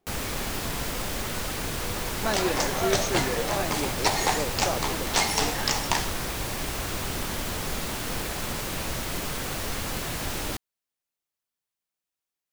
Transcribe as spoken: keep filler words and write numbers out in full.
蔓越时期是由蔓越莓果肉造就的产物。